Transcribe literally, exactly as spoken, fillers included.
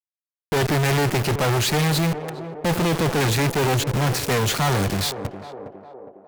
επιμελείται και παρουσιάζει το πρώτο πρεσβύτερο μαθητέως Χάλαρης.